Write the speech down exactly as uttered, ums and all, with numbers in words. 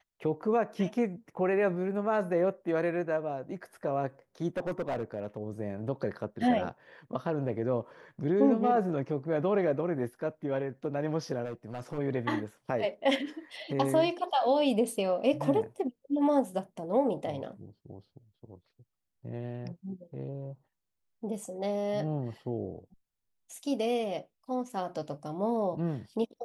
曲は聴け、これがブルーノ・マーズだよって言われるならば、いくつかは聞いたことがあるから、当然、どっかでかかってるかはい。ら、わかるんだけど、ブルーノ・うんうん。マーズの曲がどれがどれですかって言われると何も知らないっていう、まあそういうレベルです。はい。はい。あ、そういえう方多いですよ。え、ー、これっねてブルーノ・マーズだったのみたいな。そうそうそうそうそうそう。ねえ。えー、ですね。うん、そ好きで、コンサートとかも、う。うん、日